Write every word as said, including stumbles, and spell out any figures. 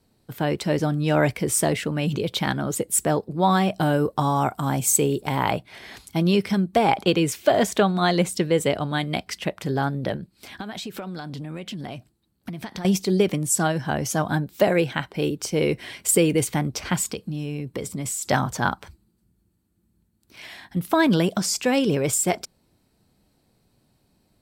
The photos on Yorica's social media channels. It's spelt Y O R I C A. And you can bet it is first on my list to visit on my next trip to London. I'm actually from London originally. And in fact, I used to live in Soho, so I'm very happy to see this fantastic new business startup. And finally, Australia is set